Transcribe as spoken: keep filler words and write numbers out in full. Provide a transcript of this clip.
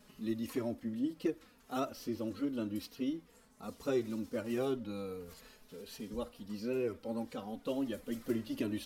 les différents publics à ces enjeux de l'industrie. Après une longue période, euh, c'est Édouard qui disait, pendant quarante ans, il n'y a pas eu de politique industrielle.